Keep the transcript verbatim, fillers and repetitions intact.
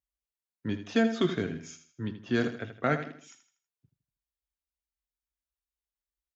Mi tiel suferis, mi tiel elpagis.